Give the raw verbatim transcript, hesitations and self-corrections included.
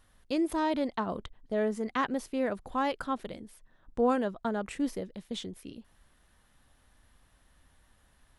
Inside and out, there is an atmosphere of quiet confidence, born of unobtrusive efficiency.